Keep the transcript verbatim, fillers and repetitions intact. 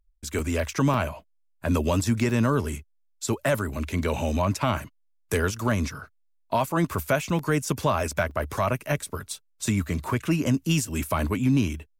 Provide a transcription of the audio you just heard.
go the extra mile, and the ones who get in early so everyone can go home on time. There's Grainger, offering professional-grade supplies backed by product experts so you can quickly and easily find what you need.